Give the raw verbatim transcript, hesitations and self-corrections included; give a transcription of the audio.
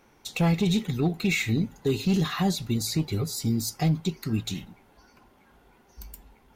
Strategic location, the hill has been settled since antiquity.